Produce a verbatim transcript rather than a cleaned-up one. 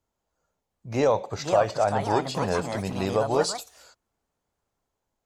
Georg bestreicht eine Brötchenhälfte mit Leberwurst.